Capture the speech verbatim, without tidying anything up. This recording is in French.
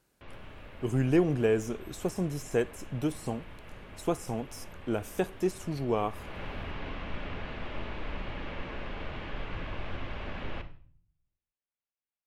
Rue Léon Glaise, soixante-dix-sept, deux cent soixante La Ferté-sous-Jouarre.